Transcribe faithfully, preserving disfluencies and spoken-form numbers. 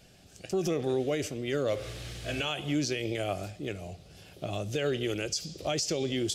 further away from Europe and not using, uh, you know, uh, their units. I still use